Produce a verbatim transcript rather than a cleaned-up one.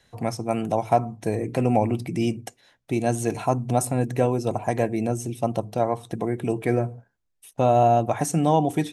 مثلا لو حد جاله مولود جديد بينزل، حد مثلا اتجوز ولا حاجة بينزل، فانت بتعرف تبارك له كده. فبحس ان هو مفيد